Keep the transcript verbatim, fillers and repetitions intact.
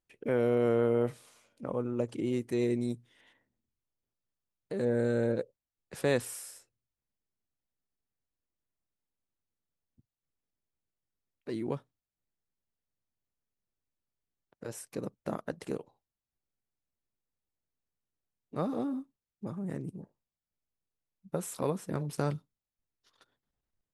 أه... اقول لك ايه تاني؟ أه... فاس. ايوه. بس كده بتاع قد كده. اه اه. ما هو يعني. بس خلاص يا عم سهل.